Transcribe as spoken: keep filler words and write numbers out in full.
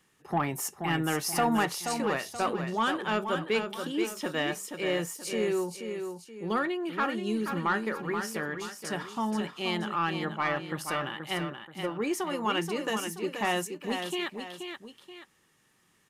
points, points and there's so and much there's to so it. Much but to one it. of but the big of keys, the big to this keys to this is to, to learning how to use how to market, use research market research to hone, to hone in on your buyer, on your persona. buyer persona. And, and the reason we want to do this is because we can't, we can't, we can't